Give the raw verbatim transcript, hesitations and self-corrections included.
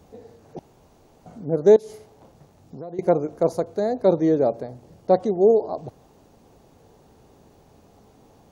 निर्देश जारी कर कर सकते हैं, कर दिए जाते हैं, ताकि वो